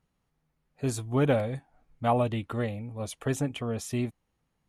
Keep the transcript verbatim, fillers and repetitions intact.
His widow, Melody Green, was present to receive.